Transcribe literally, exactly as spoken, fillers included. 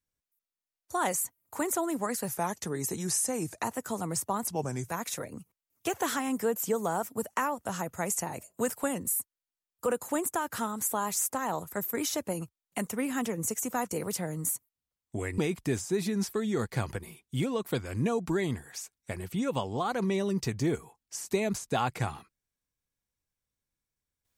Plus, Quince only works with factories that use safe, ethical, and responsible manufacturing. Get the high-end goods you'll love without the high price tag with Quince. Go to quince.com slash style for free shipping and three sixty-five day returns. When you make decisions for your company, you look for the no-brainers. And if you have a lot of mailing to do, Stamps dot com